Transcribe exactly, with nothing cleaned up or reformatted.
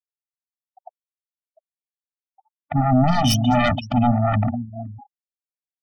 Ты умеешь делать переводы?